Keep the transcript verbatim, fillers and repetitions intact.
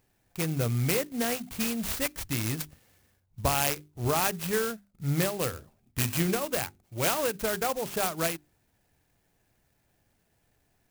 in the mid nineteen sixties by Roger Miller. Did you know that? Well, it's our double shot right